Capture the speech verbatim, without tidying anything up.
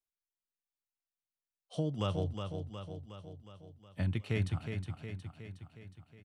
Hold level, hold level, level, level, level, and decay time.